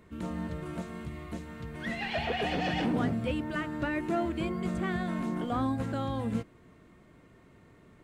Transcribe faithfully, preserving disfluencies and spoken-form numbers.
One day Blackbird rode into town along with all his